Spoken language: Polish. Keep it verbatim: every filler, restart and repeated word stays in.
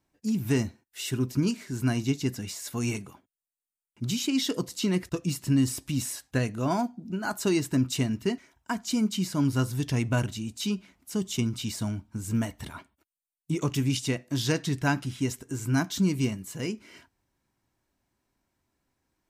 I wy wśród nich znajdziecie coś swojego. Dzisiejszy odcinek to istny spis tego, na co jestem cięty, a cięci są zazwyczaj bardziej ci, co cięci są z metra. I oczywiście rzeczy takich jest znacznie więcej,